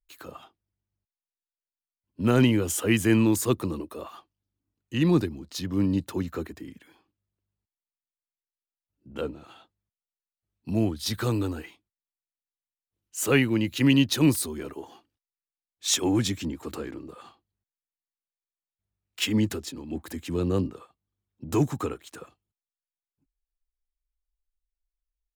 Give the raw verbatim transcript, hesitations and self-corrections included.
聞か。何が最善の策なのか、今でも自分に問いかけている。だが、もう時間がない。最後に君にチャンスをやろう。正直に答えるんだ。君たちの目的は何だ？どこから来た？